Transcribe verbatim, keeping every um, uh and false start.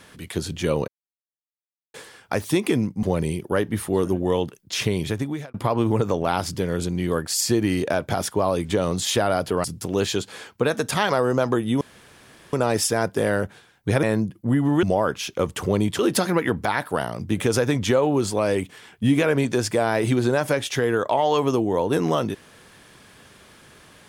because of Joe. I think in twenty, right before the world changed, I think we had probably one of the last dinners in New York City at Pasquale Jones. Shout out to Ron. It's delicious. But at the time, I remember you and I sat there. We had, and we were in March of twenty, really talking about your background, because I think Joe was like, you got to meet this guy. He was an F X trader all over the world, in London,